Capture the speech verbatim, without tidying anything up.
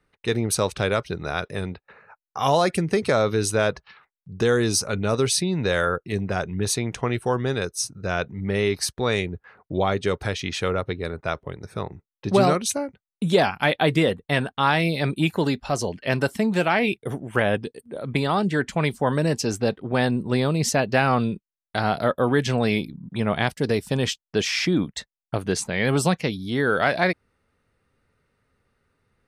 getting himself tied up in that. And all I can think of is that there is another scene there in that missing twenty-four minutes that may explain why Joe Pesci showed up again at that point in the film. Did well, you notice that? Yeah, I, I did. And I am equally puzzled. And the thing that I read beyond your twenty-four minutes is that when Leone sat down uh, originally, you know, after they finished the shoot of this thing, it was like a year. I, I